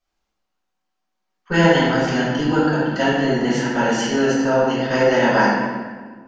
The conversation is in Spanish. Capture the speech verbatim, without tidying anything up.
Fue además la antigua capital del desaparecido estado de Hyderabad.